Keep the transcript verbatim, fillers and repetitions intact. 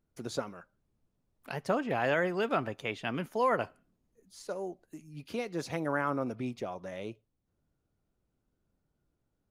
for the summer. I told you, I already live on vacation. I'm in Florida. So you can't just hang around on the beach all day.